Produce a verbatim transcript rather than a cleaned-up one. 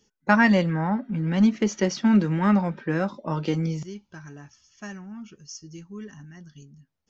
Parallèlement, une manifestation de moindre ampleur organisée par la Phalange se déroule à Madrid.